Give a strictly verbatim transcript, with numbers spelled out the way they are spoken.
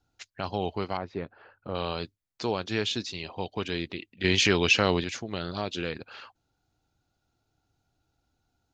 然后我会发现，呃，做完这些事情以后，或者临临时有个事儿我就出门了之类的。